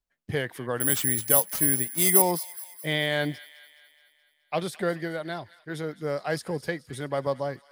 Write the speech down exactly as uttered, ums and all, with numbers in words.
pick for Gardner Minshew. He's dealt to the Eagles, and I'll just go ahead and give it out now. Here's a, the ice cold take presented by Bud Light.